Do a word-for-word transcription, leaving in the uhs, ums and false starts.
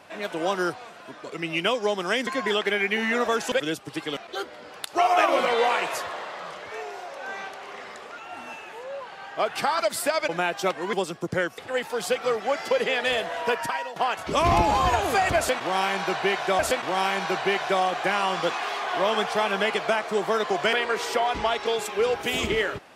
You have to wonder, I mean, you know Roman Reigns could be looking at a new Universal for this particular. Roman with a right. A count of seven. Matchup. We wasn't prepared. Victory for Ziggler would put him in the title hunt. Oh, and a famous. Grind the big dog. Grind the big dog down, but Roman trying to make it back to a vertical bend. Shawn Michaels will be here.